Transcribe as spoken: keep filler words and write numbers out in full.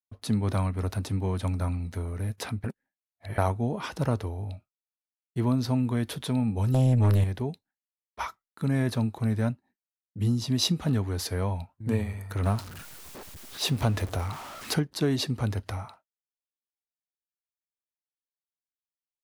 진보당을 비롯한 진보 정당들의 참패라고 하더라도 이번 선거의 초점은 뭐니 뭐니 해도 박근혜 정권에 대한 민심의 심판 여부였어요. 네. 그러나 심판됐다. 철저히 심판됐다.